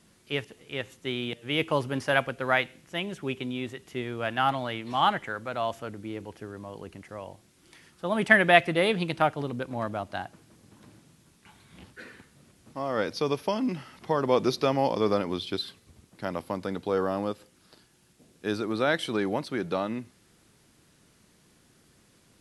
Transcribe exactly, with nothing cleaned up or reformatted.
if, if the vehicle has been set up with the right things, we can use it to uh, not only monitor, but also to be able to remotely control. So let me turn it back to Dave. He can talk a little bit more about that. All right, so the fun part about this demo, other than it was just kind of a fun thing to play around with, is it was actually, once we had done